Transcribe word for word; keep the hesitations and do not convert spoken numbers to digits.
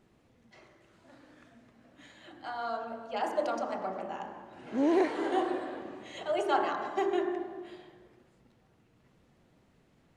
Um, yes, but don't tell my boyfriend that. At least not now.